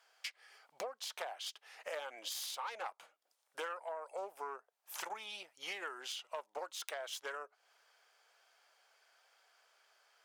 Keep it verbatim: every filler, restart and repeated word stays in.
Sportscast and sign up. There are over three years of Sportscast there.